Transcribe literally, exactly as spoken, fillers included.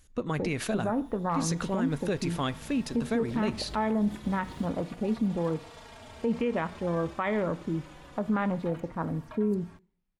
But my dear fellow, right this is a climb of thirty-five feet at the very least. Ireland's National Education Board. They did, after all, fire O'Keefe as manager of the Callan schools.